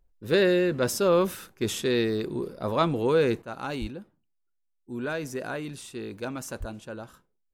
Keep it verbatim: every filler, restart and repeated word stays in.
ובסוף, כשאברהם רואה את העיל, אולי זה עיל שגם השטן שלח.